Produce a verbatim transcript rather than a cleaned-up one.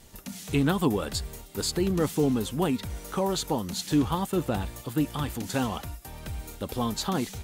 In other words, the steam reformer's weight corresponds to half of that of the Eiffel Tower. The plant's height